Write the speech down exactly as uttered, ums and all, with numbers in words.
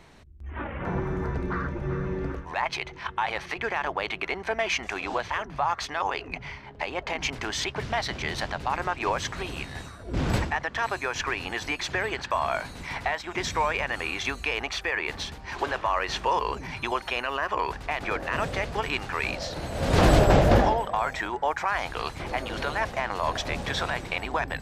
Ratchet, I have figured out a way to get information to you without Vox knowing. Pay attention to secret messages at the bottom of your screen. At the top of your screen is the experience bar. As you destroy enemies, you gain experience. When the bar is full, you will gain a level, and your nanotech will increase. Hold R two or triangle, and use the left analog stick to select any weapon.